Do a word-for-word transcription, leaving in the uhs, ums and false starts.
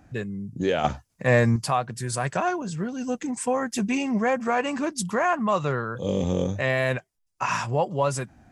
and yeah, and Takatu's like, I was really looking forward to being Red Riding Hood's grandmother. Uh-huh. And uh, what was it?